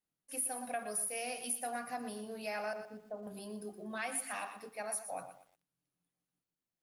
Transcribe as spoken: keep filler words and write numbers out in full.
que são para você estão a caminho e elas estão vindo o mais rápido que elas podem.